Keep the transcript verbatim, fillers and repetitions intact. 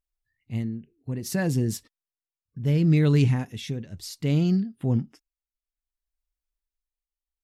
And what it says is they merely ha- should abstain from